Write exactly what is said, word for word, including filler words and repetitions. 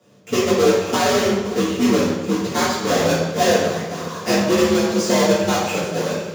capable of hiring a human to task-grab it, and getting them to solve a CAPTCHA for it.